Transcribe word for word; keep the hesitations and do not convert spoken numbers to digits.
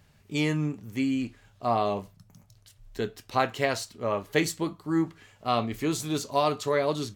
in the uh, the podcast uh, Facebook group. Um, if you listen to this auditory, I'll just